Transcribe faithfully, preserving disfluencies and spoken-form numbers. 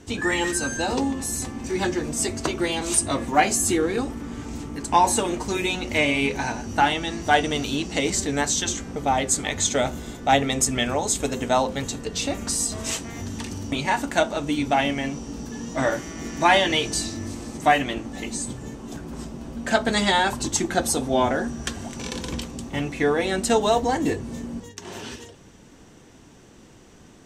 fifty grams of those, three hundred sixty grams of rice cereal. It's also including a uh, thiamine vitamin E paste, and that's just to provide some extra vitamins and minerals for the development of the chicks. Half a cup of the vitamin, or Vionate vitamin paste. A cup and a half to two cups of water, and puree until well blended.